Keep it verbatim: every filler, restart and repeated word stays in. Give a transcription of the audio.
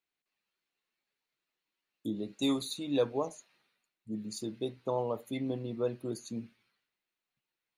Il était aussi la voix d'Elizabeth dans le film Nivelle Crossing.